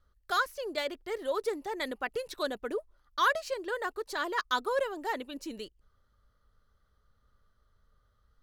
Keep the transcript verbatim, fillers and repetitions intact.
Casting director రోజంతా నన్ను పట్టించుకోనప్పుడు, ఆడిషన్లో నాకు చాలా అగౌరవంగా అనిపించింది.